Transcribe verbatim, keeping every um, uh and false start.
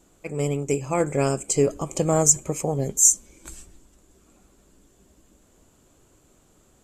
fragmenting the hard drive to optimize performance.